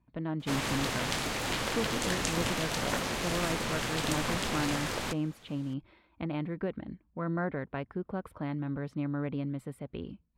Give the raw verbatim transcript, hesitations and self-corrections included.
happened on June twenty-first. School teachers Elizabeth Brooks, civil rights workers Douglas Warner, James Chaney, and Andrew Goodman were murdered by Ku Klux Klan members near Meridian, Mississippi.